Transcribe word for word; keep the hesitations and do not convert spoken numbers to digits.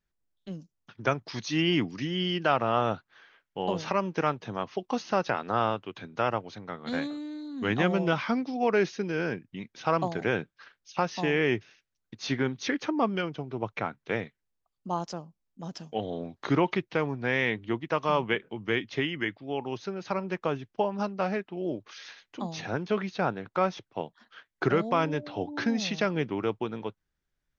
응. 난 굳이 우리나라 어, 어. 사람들한테만 포커스하지 않아도 된다라고 생각을 해. 음, 왜냐면은 어, 한국어를 쓰는 이 어, 사람들은 어. 사실 지금 칠천만 명 정도밖에 안 돼. 맞아. 맞아. 어, 그렇기 때문에 여기다가 응. 외, 외, 제이 외국어로 쓰는 사람들까지 포함한다 해도 좀 어. 제한적이지 않을까 싶어. 그럴 바에는 더 큰 오. 시장을 노려보는 것